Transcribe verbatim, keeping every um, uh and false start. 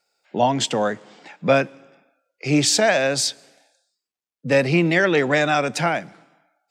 Long story. But he says that he nearly ran out of time.